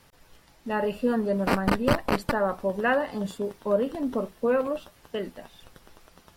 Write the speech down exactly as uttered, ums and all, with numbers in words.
La región de Normandía estaba poblada en su origen por pueblos celtas.